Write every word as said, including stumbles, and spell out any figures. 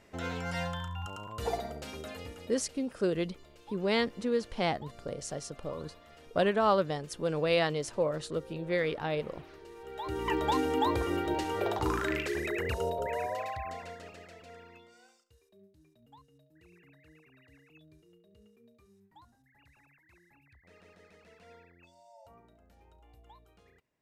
This concluded, he went to his patent place, I suppose, but at all events went away on his horse looking very idle.